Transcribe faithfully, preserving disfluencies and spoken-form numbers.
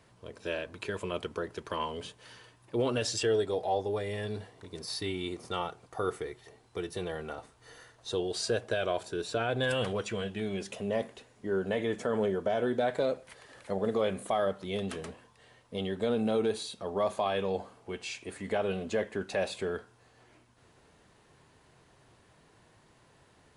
like that. Be careful not to break the prongs. It won't necessarily go all the way in. You can see it's not perfect, but it's in there enough. So we'll set that off to the side now, and what you want to do is connect your negative terminal of your battery back up, and we're going to go ahead and fire up the engine. And you're going to notice a rough idle, which if you got an injector tester,